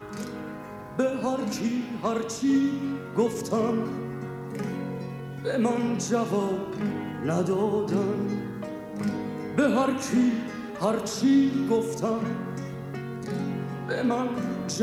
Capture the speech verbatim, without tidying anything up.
به هرچی هرچی گفتم به من جواب ندادن، به هرچی هرچی گفتم به من